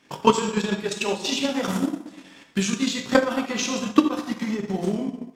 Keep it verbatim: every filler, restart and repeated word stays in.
Je pose une deuxième question. Si je viens vers vous, puis je vous dis, j'ai préparé quelque chose de tout particulier pour vous,